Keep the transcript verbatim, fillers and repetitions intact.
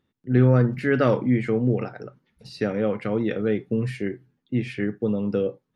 刘安知道豫州牧来了，想要找野味攻食，一时不能得。